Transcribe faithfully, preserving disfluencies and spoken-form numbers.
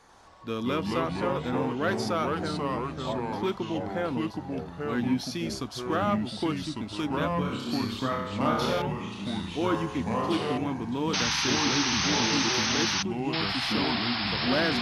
The left side panel, and on the right side panel are clickable panels where you see subscribe. Of course, you can click that button to subscribe to my channel, or you can click the one below it that says latest video, which is basically going to show the last